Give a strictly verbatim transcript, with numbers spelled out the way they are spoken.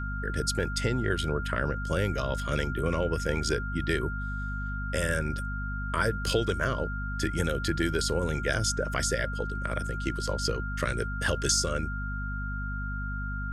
had spent ten years in retirement playing golf, hunting, doing all the things that you do. And I pulled him out to, you know, to do this oil and gas stuff. I say I pulled him out. I think he was also trying to help his son